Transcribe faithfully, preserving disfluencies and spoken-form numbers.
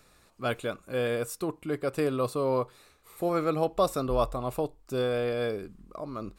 Verkligen. Ett stort lycka till och så får vi väl hoppas ändå att han har fått eh, ja, men,